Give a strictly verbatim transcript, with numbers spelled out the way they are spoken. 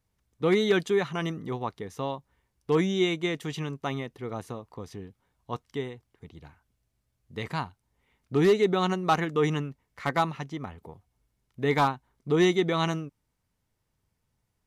너희 열조의 하나님 여호와께서 너희에게 주시는 땅에 들어가서 그것을 얻게 되리라. 내가 너희에게 명하는 말을 너희는 가감하지 말고 내가 너희에게 명하는